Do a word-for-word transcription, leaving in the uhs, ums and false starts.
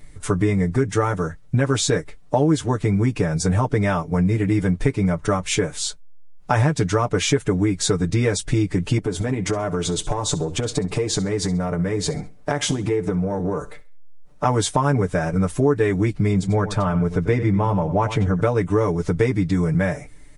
For being a good driver, never sick, always working weekends and helping out when needed, even picking up drop shifts. I had to drop a shift a week so the D S P could keep as many drivers as possible just in case Amazing Not Amazing actually gave them more work. I was fine with that, and the four-day week means more time with the baby mama, watching her belly grow with the baby due in May.